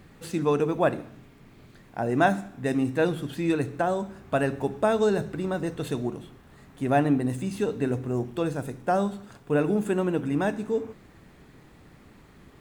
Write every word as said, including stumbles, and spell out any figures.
silvagropecuario, además de administrar un subsidio al Estado para el copago de las primas de estos seguros, que van en beneficio de los productores afectados por algún fenómeno climático